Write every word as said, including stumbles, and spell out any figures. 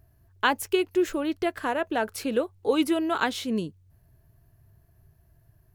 আজকে একটু শরীরটা খারাপ লাগছিল ওই জন্য আসিনি।